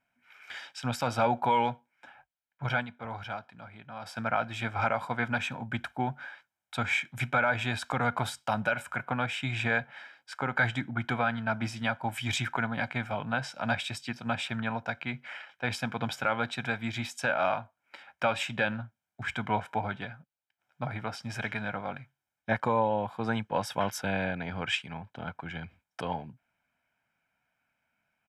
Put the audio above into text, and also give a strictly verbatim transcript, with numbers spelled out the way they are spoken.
jsem dostal za úkol pořádně prohřát ty nohy. No a jsem rád, že v Harrachově v našem ubytku, což vypadá, že je skoro jako standard v Krkonoších, že skoro každý ubytování nabízí nějakou výřívku nebo nějaký wellness a naštěstí to naše mělo taky. Takže jsem potom strávil večer ve výřízce a další den už to bylo v pohodě. Nohy vlastně zregenerovaly. Jako chození po asfaltce je nejhorší, no. To jakože to...